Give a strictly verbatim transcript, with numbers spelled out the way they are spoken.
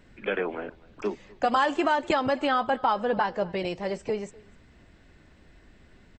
डरे हुए हैं। तो कमाल की बात कि अमित यहाँ पर पावर बैकअप भी नहीं था, जिसकी वजह से